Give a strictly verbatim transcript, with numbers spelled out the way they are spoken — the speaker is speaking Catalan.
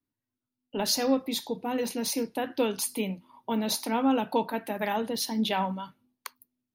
La seu episcopal és la ciutat d'Olsztyn, on es troba la cocatedral de Sant Jaume.